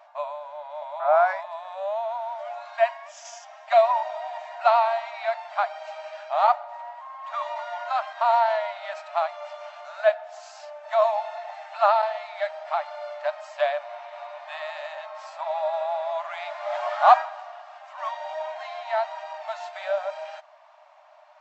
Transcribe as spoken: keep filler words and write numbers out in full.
Right? Let's go fly a kite up to the highest height. Let's go fly a kite and send it soaring up through the atmosphere.